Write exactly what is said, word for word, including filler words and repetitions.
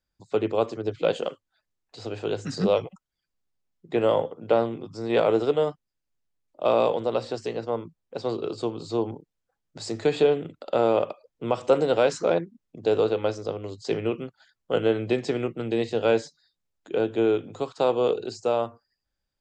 voll die Bratze mit dem Fleisch an. Das habe ich vergessen zu Mhm. sagen. Genau, dann sind die alle drinne, äh, und dann lasse ich das Ding erstmal erstmal so, so ein bisschen köcheln, äh, mach dann den Reis rein. Der dauert ja meistens einfach nur so zehn Minuten. Und in den zehn Minuten, in denen ich den Reis äh, ge- gekocht habe, ist da